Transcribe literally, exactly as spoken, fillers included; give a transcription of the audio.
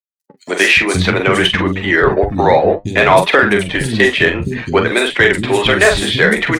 with issuance of a notice to appear or parole, and alternative to detention when administrative tools are necessary to